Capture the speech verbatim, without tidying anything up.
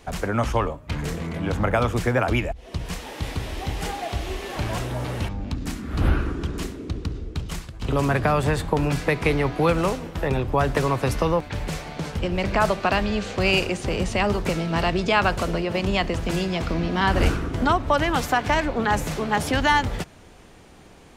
Pero no solo. En los mercados sucede la vida. Los mercados es como un pequeño pueblo en el cual te conoces todo. El mercado para mí fue ese, ese algo que me maravillaba cuando yo venía desde niña con mi madre. No podemos sacar una, una ciudad